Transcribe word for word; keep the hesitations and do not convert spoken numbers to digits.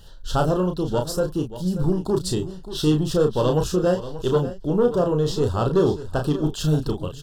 সাধারণত বক্সারকে কি ভুল করছে সে বিষয়ে পরামর্শ দেয় এবং কোনো কারণে সে হারলেও তাকে উৎসাহিত করে।